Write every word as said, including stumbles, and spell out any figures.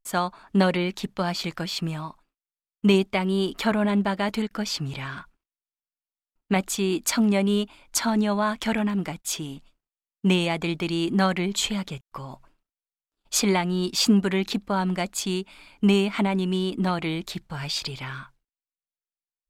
주께서 너를 기뻐하실 것이며 네 땅이 결혼한 바가 될 것임이라. 마치 청년이 처녀와 결혼함 같이 네 아들들이 너를 취하겠고 신랑이 신부를 기뻐함 같이 네 하나님이 너를 기뻐하시리라.